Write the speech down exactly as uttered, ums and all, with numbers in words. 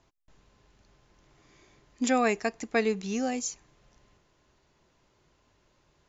джой как ты полюбилась